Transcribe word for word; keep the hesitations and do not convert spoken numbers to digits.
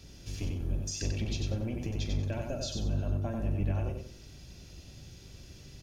Il film si è principalmente incentrata su una campagna virale